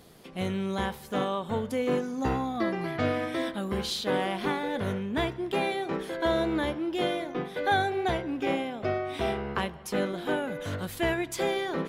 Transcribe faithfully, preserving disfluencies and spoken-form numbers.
and laugh the whole day long. I wish I had a nightingale, a nightingale, a nightingale. I'd tell her a fairy tale